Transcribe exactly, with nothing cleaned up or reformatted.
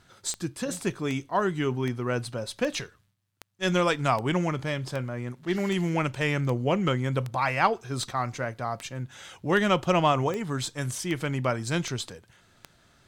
statistically, arguably the Reds' best pitcher. And they're like, no, we don't want to pay him ten million dollars. We don't even want to pay him the one million dollars to buy out his contract option. We're going to put him on waivers and see if anybody's interested.